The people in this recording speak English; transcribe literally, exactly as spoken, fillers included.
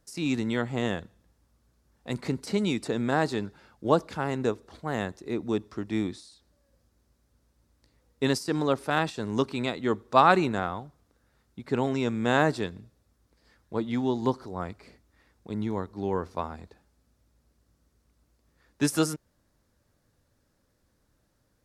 seed in your hand and continue to imagine what kind of plant it would produce. In a similar fashion, looking at your body now, you can only imagine what you will look like when you are glorified. This doesn't